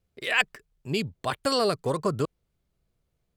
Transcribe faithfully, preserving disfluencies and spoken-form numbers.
యాక్. నీ బట్టలు అలా కొరకొద్దు.